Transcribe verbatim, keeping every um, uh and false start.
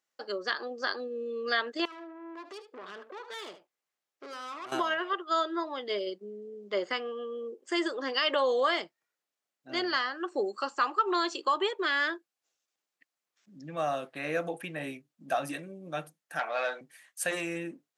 kiểu dạng dạng làm theo mô típ của Hàn Quốc ấy, là hot boy à. hot girl xong rồi để để thành xây dựng thành idol ấy, à. Nên là nó phủ sóng khắp nơi, chị có biết mà. Nhưng mà cái bộ phim này đạo diễn nói thẳng là xây